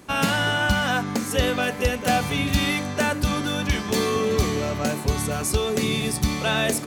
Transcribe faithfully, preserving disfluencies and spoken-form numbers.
Ah, cê vai tentar fingir que tá tudo de boa, vai forçar sorriso pra esconder.